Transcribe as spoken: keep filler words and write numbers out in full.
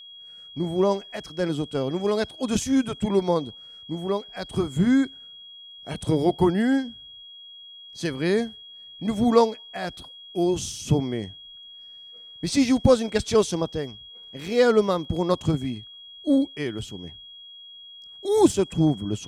Nous voulons être dans les hauteurs. Nous voulons être au-dessus de tout le monde. Nous voulons être vus, être reconnus. C'est vrai. Nous voulons être au sommet. Mais si je vous pose une question ce matin, réellement pour notre vie, où est le sommet? Où se trouve le sommet?